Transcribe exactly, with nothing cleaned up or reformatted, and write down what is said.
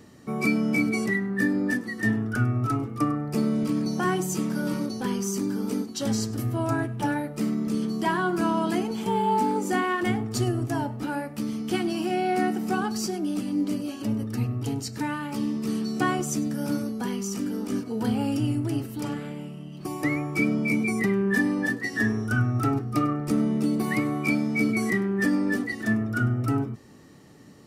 Bicycle, bicycle, just before dark, down rolling hills and into the park. Can you hear the frogs singing? Do you hear the crickets cry? Bicycle, bicycle, away we fly.